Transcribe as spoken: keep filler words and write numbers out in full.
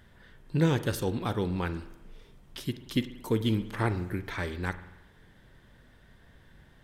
น่าจะสมอารมณ์มันคิดคิดก็ยิ่งพรั่นหรือไทยนัก